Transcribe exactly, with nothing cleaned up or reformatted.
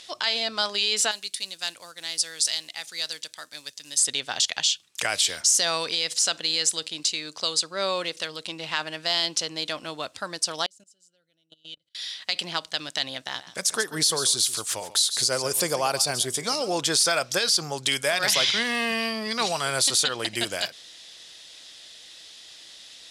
I am a liaison between event organizers and every other department within the city of Oshkosh. Gotcha. So if somebody is looking to close a road, if they're looking to have an event and they don't know what permits or licenses they're going to need, I can help them with any of that. That's great resources for folks, because I think a lot of times we think, oh, we'll just set up this and we'll do that. Right. And it's like, mm, you don't want to necessarily do that.